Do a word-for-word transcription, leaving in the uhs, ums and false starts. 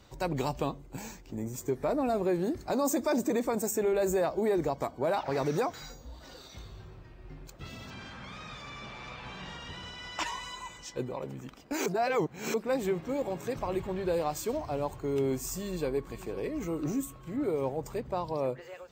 Portable grappin, qui n'existe pas dans la vraie vie. Ah non, c'est pas le téléphone, ça c'est le laser. Où il y a le grappin. Voilà, regardez bien. J'adore la musique. Donc là, je peux rentrer par les conduits d'aération, alors que si j'avais préféré, je juste pu euh, rentrer par... Euh